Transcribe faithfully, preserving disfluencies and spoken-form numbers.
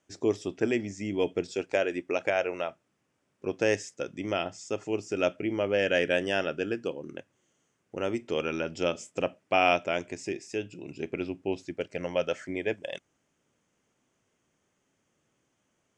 discorso televisivo per cercare di placare una protesta di massa, forse la primavera iraniana delle donne, una vittoria l'ha già strappata, anche se si aggiunge i presupposti perché non vada a finire bene.